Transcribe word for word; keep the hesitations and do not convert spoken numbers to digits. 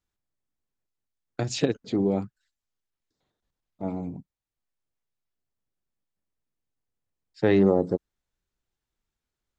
अच्छा, चूहा। हाँ, सही बात है।